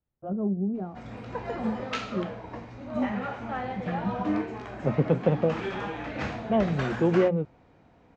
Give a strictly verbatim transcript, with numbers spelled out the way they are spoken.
了个五秒，那你周边的